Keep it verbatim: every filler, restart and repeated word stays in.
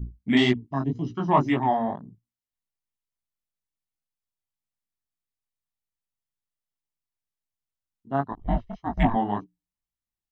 Mais par défaut, je peux choisir en d'accord, en en vol.